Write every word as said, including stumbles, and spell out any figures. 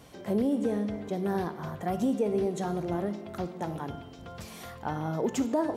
комедия жана трагедия деген жанрлары калыптанган. Учурда